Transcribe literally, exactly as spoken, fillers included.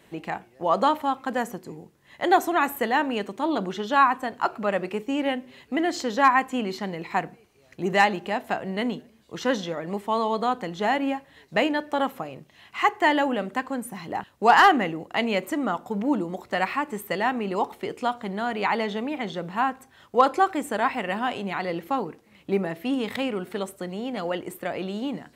وأضاف قداسته إن صنع السلام يتطلب شجاعة أكبر بكثير من الشجاعة لشن الحرب، لذلك فإنني أشجع المفاوضات الجارية بين الطرفين حتى لو لم تكن سهلة، وآمل أن يتم قبول مقترحات السلام لوقف إطلاق النار على جميع الجبهات وإطلاق سراح الرهائن على الفور، لما فيه خير الفلسطينيين والإسرائيليين.